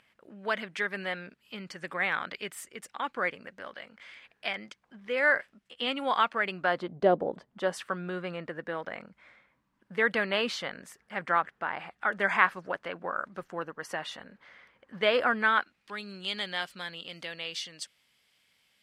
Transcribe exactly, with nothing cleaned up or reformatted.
what have driven them into the ground. It's it's operating the building. And their annual operating budget doubled just from moving into the building. Their donations have dropped by, or they're half of what they were before the recession. They are not bringing in enough money in donations